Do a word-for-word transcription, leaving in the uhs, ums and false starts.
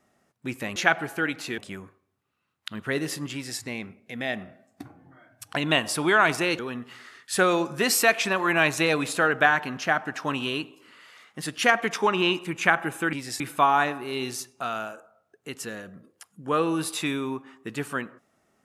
We thank you. Chapter thirty-two. Thank you. And we pray this in Jesus' name. Amen. Amen. So we're in Isaiah. And so this section that we're in Isaiah, we started back in chapter twenty-eight. And so chapter twenty-eight through chapter thirty-five is, uh, it's a woes to the different